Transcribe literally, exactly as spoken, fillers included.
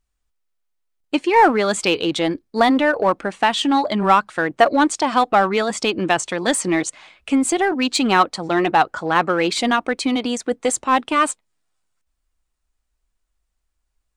If you're a real estate agent, lender, or professional in Rockford that wants to help our real estate investor listeners, consider reaching out to learn about collaboration opportunities with this podcast.